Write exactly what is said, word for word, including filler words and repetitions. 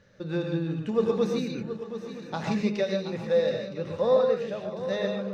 de, de, de tout votre possible. Achim Yekarim, mes frères,